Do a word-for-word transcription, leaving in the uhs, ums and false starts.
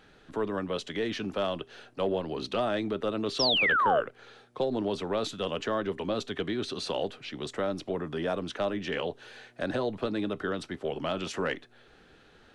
Further investigation found no one was dying, but that an assault had occurred. Coleman was arrested on a charge of domestic abuse assault. She was transported to the Adams County Jail and held pending an appearance before the magistrate.